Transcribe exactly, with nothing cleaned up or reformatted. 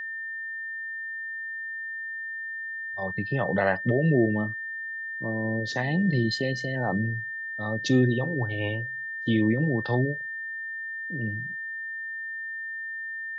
Ờ, thì khí hậu Đà Lạt bốn mùa mà. Ờ, sáng thì se se lạnh, ờ, trưa thì giống mùa hè, chiều giống mùa thu. Ừ.